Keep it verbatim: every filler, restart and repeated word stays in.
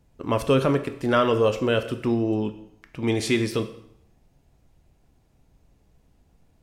Με αυτό είχαμε και την άνοδο, ας πούμε, αυτού του, του mini-series των